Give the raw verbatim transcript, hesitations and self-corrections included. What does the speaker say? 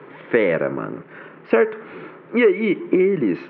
fera, mano. Certo? E aí, eles